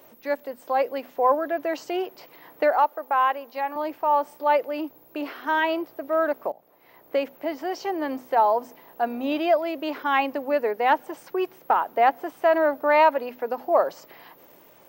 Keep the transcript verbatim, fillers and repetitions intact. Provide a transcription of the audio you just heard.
drifted slightly forward of their seat. Their upper body generally falls slightly behind the vertical. They've positioned themselves immediately behind the wither. That's the sweet spot. That's the center of gravity for the horse.